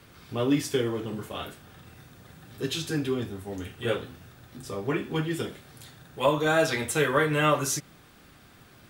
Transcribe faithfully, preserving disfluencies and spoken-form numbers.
My least favorite was number five. It just didn't do anything for me. Yep. Really. So what do you, what do you think? Well, guys, I can tell you right now, this is